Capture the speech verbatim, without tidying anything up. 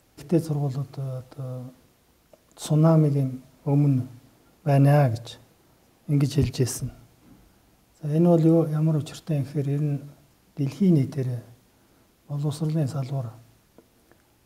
Ихтэй сургуулиуд одоо цунамигийн өмнө байна гэж ингэж хэлж ирсэн. За энэ бол юу ямар учиртай юм гэхээр ер нь дэлхийн нийтээр боловсролын салбар